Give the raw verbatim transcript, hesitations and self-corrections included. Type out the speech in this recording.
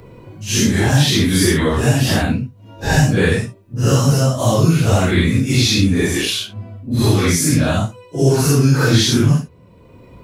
Çünkü her şey düzeliyor derken pembe daha da ağır darbenin eşiğindedir. Dolayısıyla ortalığı karıştırmak